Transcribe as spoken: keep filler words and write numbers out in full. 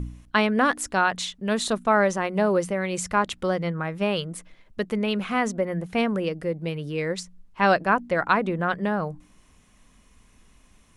I am not Scotch, nor so far as I know is there any Scotch blood in my veins, but the name has been in the family a good many years. How it got there I do not know.